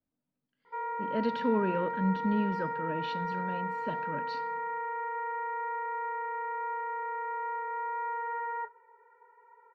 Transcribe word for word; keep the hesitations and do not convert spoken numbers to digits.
The editorial and news operations remain separate.